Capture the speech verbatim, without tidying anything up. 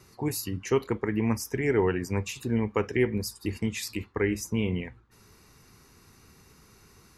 Дискуссии четко продемонстрировали значительную потребность в технических прояснениях.